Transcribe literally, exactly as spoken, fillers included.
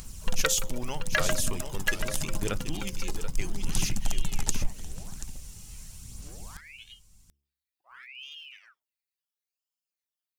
Ciascuno ha i suoi contenuti gratuiti e unici.